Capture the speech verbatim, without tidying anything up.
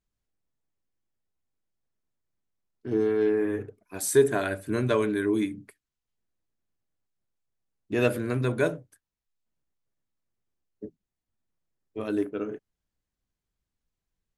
أه حسيتها فنلندا والنرويج. يا ده فنلندا بجد. يبقى عليك يا ريس.